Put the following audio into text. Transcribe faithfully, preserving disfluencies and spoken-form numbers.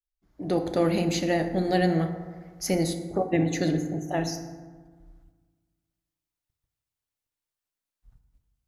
Doktor, hemşire onların mı? Senin problemi çözmesini istersin.